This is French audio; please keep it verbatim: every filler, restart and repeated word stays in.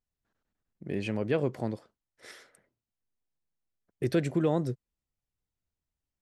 Mais j'aimerais bien reprendre. Et toi, du coup, le hand?